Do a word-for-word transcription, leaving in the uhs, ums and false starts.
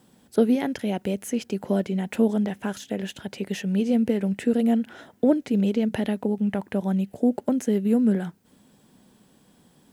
sowie Andrea Betzig, die Koordinatorin der Fachstelle Strategische Medienbildung Thüringen, und die Medienpädagogen Doktor Ronny Krug und Silvio Müller.